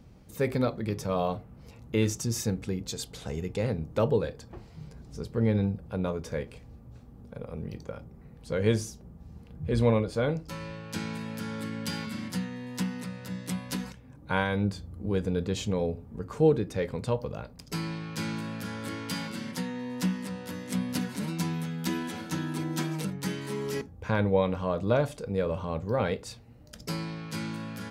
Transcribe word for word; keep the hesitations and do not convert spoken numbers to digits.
thicken up the guitar is to simply just play it again, double it. So let's bring in another take and unmute that. So here's, here's one on its own. And with an additional recorded take on top of that. Pan one hard left and the other hard right.